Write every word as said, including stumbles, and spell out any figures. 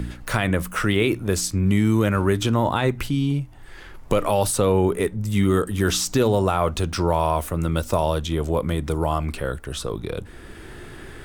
kind of create this new and original I P, but also it you're you're still allowed to draw from the mythology of what made the ROM character so good.